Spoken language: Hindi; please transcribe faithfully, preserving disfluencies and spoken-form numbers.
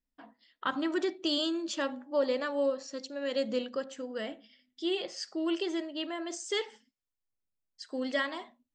आपने वो जो तीन शब्द बोले ना वो सच में मेरे दिल को छू गए कि स्कूल की ज़िंदगी में हमें सिर्फ़ स्कूल जाना है